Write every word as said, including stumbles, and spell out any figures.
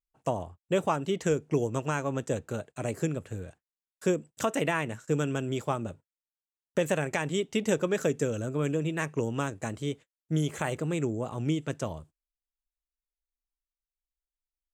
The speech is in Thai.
ต่อด้วยความที่เธอกลัวมากๆว่ามันจะเกิดอะไรขึ้นกับเธอคือเข้าใจได้นะคือมันมันมีความแบบเป็นสถานการณ์ที่ที่เธอก็ไม่เคยเจอแล้วก็เป็นเรื่องที่น่ากลัวมากการที่มีใครก็ไม่รู้ว่าเอามีดมาจ่อ